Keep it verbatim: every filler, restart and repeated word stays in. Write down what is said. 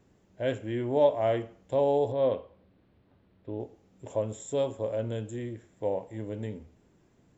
As we walked, I told her to conserve her energy for evening